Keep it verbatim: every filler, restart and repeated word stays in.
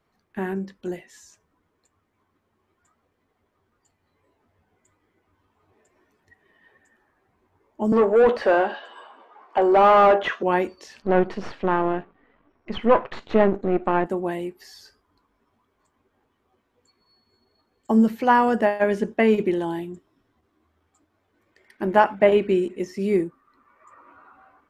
and bliss. On the water, a large white lotus flower is rocked gently by the waves. On the flower there is a baby lying, and that baby is you.